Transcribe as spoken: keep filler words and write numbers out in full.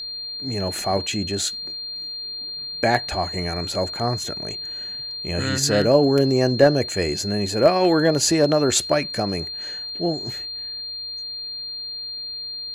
you know, Fauci just back-talking on himself constantly. You know, mm-hmm. he said, oh, we're in the endemic phase. And then he said, oh, we're going to see another spike coming. Well,